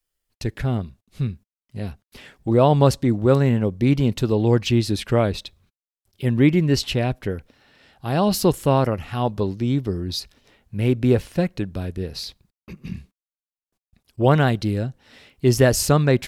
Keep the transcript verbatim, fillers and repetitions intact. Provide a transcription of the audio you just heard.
to come. Hmm. Yeah. We all must be willing and obedient to the Lord Jesus Christ. In reading this chapter, I also thought on how believers may be affected by this. One idea is that some may